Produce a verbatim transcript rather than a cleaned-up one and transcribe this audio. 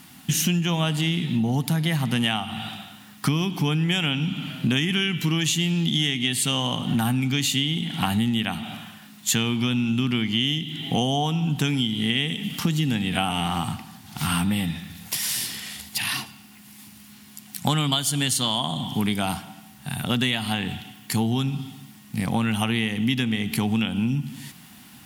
순종하지 못하게 하더냐? 그 권면은 너희를 부르신 이에게서 난 것이 아니니라. 적은 누룩이 온 덩이에 퍼지느니라. 아멘. 자, 오늘 말씀에서 우리가 얻어야 할 교훈, 오늘 하루의 믿음의 교훈은